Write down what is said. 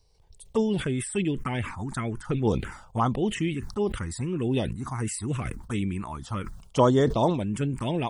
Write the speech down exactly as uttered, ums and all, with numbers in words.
都係需要戴口罩出門。環保署亦都提醒老人以及係小孩避免外出。在野黨民進黨立